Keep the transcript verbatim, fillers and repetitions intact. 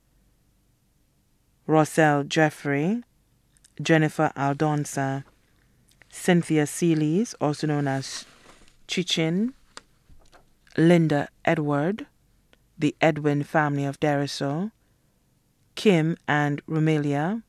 Rossell Jeffrey, Jennifer Aldonza, Cynthia Seelys, also known as Chichin, Linda Edward, the Edwin family of Derisol, Kim and Rumelia,